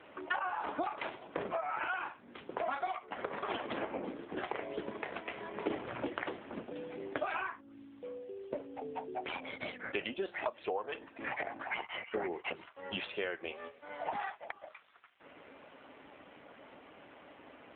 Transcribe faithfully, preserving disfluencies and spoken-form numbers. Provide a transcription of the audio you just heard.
Did you just absorb it? Ooh, you scared me.